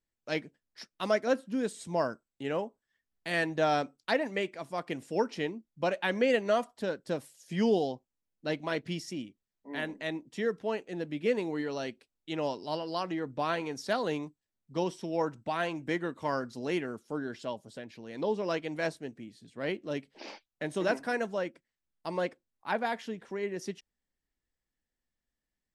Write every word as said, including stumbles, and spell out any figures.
Like, I'm like, let's do this smart, you know? And uh, I didn't make a fucking fortune, but I made enough to to fuel like my P C. Mm. And and to your point in the beginning where you're like, you know, a lot, a lot of your buying and selling goes towards buying bigger cards later for yourself, essentially. And those are like investment pieces, right? Like, and so that's kind of like, I'm like, I've actually created a situation